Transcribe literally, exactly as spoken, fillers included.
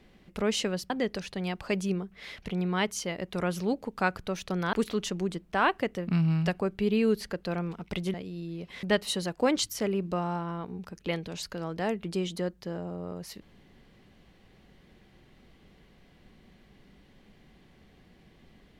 Проще воспринимать то, что необходимо, принимать эту разлуку как то, что надо. Пусть лучше будет так, это угу. такой период, с которым определенно, и когда-то все закончится, либо, как Лена тоже сказала, да, людей ждет э,